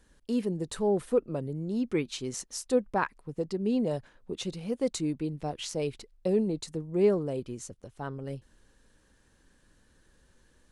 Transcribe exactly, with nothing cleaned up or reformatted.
Even the tall footman in knee breeches stood back with a demeanour which had hitherto been vouchsafed only to the real ladies of the family.